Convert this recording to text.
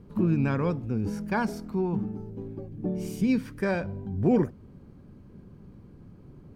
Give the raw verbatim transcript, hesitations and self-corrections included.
Народную сказку «Сивка-Бурка».